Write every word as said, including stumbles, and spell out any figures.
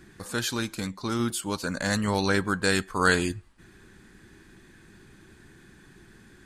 Officially concludes with an annual Labor Day parade.